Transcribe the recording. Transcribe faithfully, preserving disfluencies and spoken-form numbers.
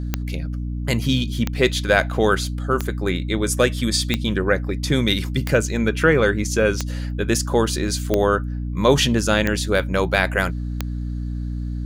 camp. And he he pitched that course perfectly. It was like he was speaking directly to me, because in the trailer he says that this course is for motion designers who have no background.